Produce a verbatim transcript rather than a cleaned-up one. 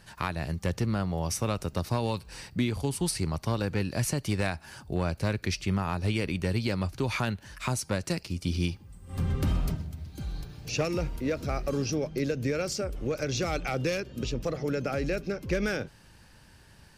على أن تتم مواصلة التفاوض بخصوص مطالب الأساتذة وترك اجتماع الهيئة الإدارية مفتوحا حسب تأكيده. إن شاء الله يقع الرجوع إلى الدراسة وإرجاع الأعداد باش نفرحوا ولاد عائلاتنا كما